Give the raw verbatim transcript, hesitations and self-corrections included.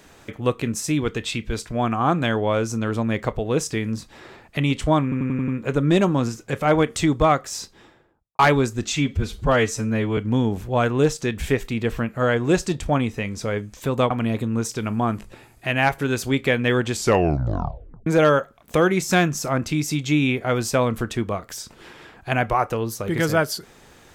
like look and see what the cheapest one on there was, and there was only a couple listings, and each one at the minimum was, if I went two bucks, I was the cheapest price, and they would move. Well, I listed fifty different, or I listed twenty things, so I filled out how many I can list in a month. And after this weekend, they were just selling things that are thirty cents on T C G. I was selling for two bucks, and I bought those like because that's